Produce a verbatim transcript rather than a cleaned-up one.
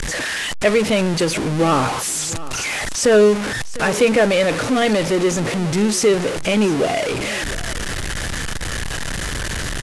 everything just rots. So I think I'm in a climate that isn't conducive anyway.